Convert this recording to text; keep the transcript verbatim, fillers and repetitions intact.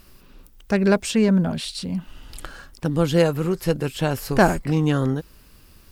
tak dla przyjemności. To może ja wrócę do czasów tak. minionych.